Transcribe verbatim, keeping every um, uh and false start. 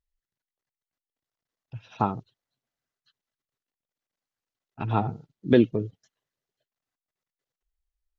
हाँ हाँ बिल्कुल।